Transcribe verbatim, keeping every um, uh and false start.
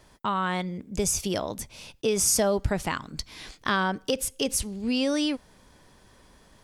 on this field is so profound. Um, it's it's really